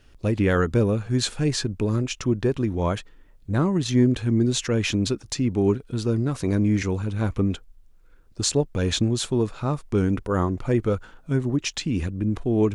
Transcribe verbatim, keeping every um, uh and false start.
Lady Arabella, whose face had blanched to a deadly white, now resumed her ministrations at the tea-board as though nothing unusual had happened. The slop basin was full of half-burned brown paper over which tea had been poured.